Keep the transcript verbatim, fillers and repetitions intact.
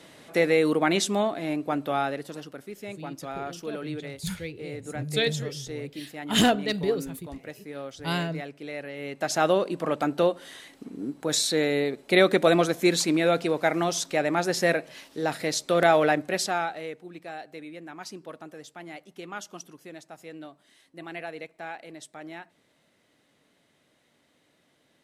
de urbanismo en cuanto a derechos de superficie, en cuanto a suelo libre eh, durante esos eh, quince años con, con precios de, de alquiler eh, tasado y, por lo tanto, pues eh, creo que podemos decir, sin miedo a equivocarnos, que además de ser la gestora o la empresa eh, pública de vivienda más importante de España y que más construcción está haciendo de manera directa en España,